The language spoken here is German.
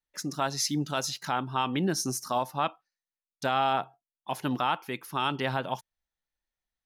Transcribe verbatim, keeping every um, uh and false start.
sechsunddreißig, siebenunddreißig Kilometer pro Stunde mindestens drauf habe, da auf einem Radweg fahren, der halt auch